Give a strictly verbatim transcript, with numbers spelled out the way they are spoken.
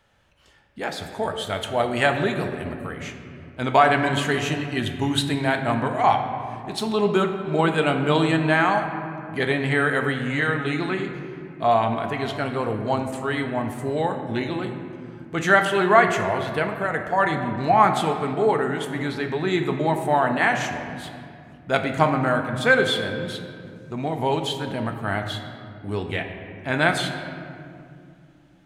Yes, of course. That's why we have legal immigration. And the Biden administration is boosting that number up. It's a little bit more than a million now, get in here every year legally. Um, I think it's going to go to one three one four legally. But you're absolutely right, Charles. The Democratic Party wants open borders because they believe the more foreign nationals that become American citizens, the more votes the Democrats will get. And that's